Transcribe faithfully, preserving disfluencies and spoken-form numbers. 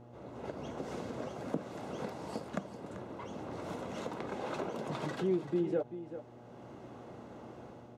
Fuse bees up.